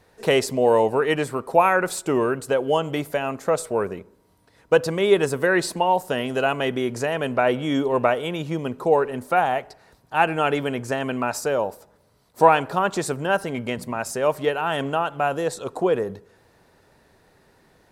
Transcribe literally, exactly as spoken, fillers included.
case, moreover, it is required of stewards that one be found trustworthy. But to me it is a very small thing that I may be examined by you or by any human court. In fact, I do not even examine myself. For I am conscious of nothing against myself, yet I am not by this acquitted.